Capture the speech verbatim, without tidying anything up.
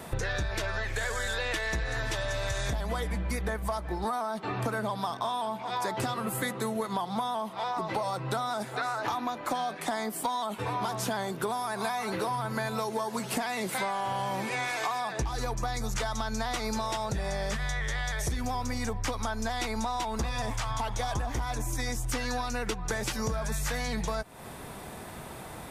Yeah, every day we live. Can't wait to get that vodka run, put it on my arm. Just counted the fifty with my mom, the ball done. All my car came from, my chain glowing, I ain't going, man, look where we came from. Uh, all your bangles got my name on it. She want me to put my name on it. I got the hottest sixteen, one of the best you ever seen, but